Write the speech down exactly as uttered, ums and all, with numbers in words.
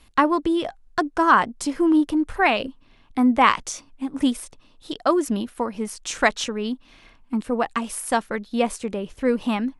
I will be a god to whom he can pray, and that, at least, he owes me for his treachery, and for what I suffered yesterday through him.